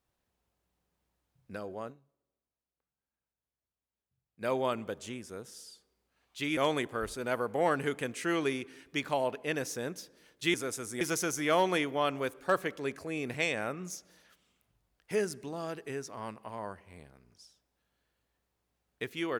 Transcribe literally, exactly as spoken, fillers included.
No one? No one but Jesus. Jesus, the only person ever born who can truly be called innocent. Jesus is the, Jesus is the only one with perfectly clean hands. His blood is on our hands. If you are